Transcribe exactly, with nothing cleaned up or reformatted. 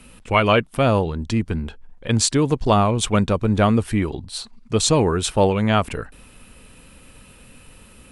Twilight fell and deepened, and still the plows went up and down the fields, the sowers following after.